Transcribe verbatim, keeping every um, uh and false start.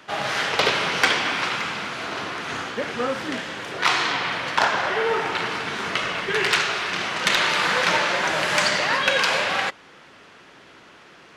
Hit Rosie.